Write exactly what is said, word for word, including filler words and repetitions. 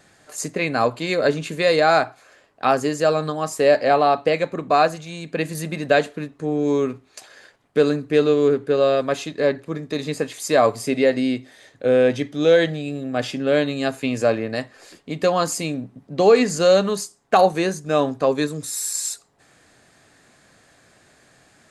se treinar. O que a gente vê a I A, às vezes ela não acerta, ela pega por base de previsibilidade por, por, pelo, pelo, pela machi, por inteligência artificial, que seria ali uh, deep learning, machine learning e afins ali, né? Então, assim, dois anos, talvez não, talvez uns